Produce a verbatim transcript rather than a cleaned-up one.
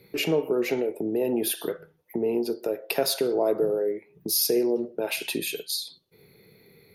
The original version of the manuscript remains at the Kester Library in Salem, Massachusetts.